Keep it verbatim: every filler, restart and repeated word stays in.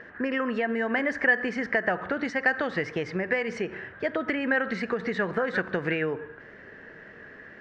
μιλούν για μειωμένες κρατήσεις κατά οκτώ τοις εκατό σε σχέση με πέρυσι για το τριήμερο της εικοστής ογδόης Οκτωβρίου.